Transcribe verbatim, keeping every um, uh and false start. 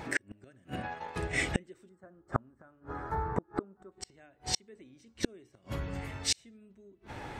근거는 현재 후지산 정상 북동쪽 지하 십에서 이십 킬로미터에서 신부